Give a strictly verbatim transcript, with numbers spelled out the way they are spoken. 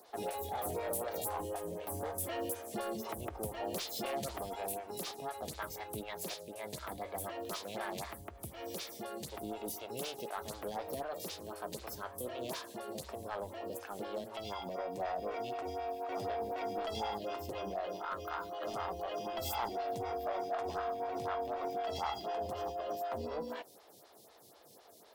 Jadi gue mau share mengenai apa tentang settingan-settingan yang ada dalam kamera ya. Jadi di sini kita akan belajar satu persatu nih ya. Mungkin kalau ada kalian yang baru-baru nih, kalian mungkin bingung dan sudah dari angka apa yang bisa kalau nggak paham kenapa kita satu persatu